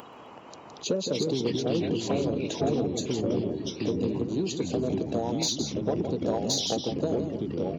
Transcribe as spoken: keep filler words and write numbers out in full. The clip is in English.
Just as they were trying to find a toilet too that they could use to fill up the dogs, one of the dogs spotted them.